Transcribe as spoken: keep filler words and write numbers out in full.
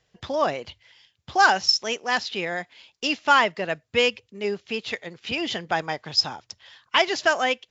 deployed. Plus, late last year, E five got a big new feature infusion by Microsoft. I just felt like